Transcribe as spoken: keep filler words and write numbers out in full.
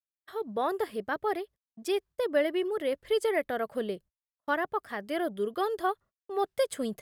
ବନ୍ଦ ହେବା ପରେ ଯେତେବେଳେ ବି ମୁଁ ରେଫ୍ରିଜରେଟର ଖୋଲେ, ଖରାପ ଖାଦ୍ୟର ଦୁର୍ଗନ୍ଧ ମୋତେ ଛୁଇଁଥାଏ।